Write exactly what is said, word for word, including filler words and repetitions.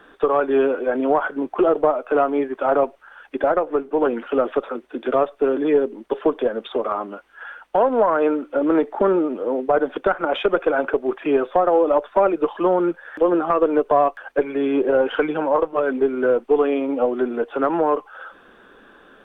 استراليا يعني واحد من كل أربع تلاميذ يتعرض يتعرض للبولينج خلال فترة دراسته اللي هي طفولته يعني بصورة عامة. أونلاين من يكون وبعد انفتاحنا على الشبكة العنكبوتية صاروا الأطفال يدخلون ضمن هذا النطاق اللي يخليهم عرضة للبولينج أو للتنمر.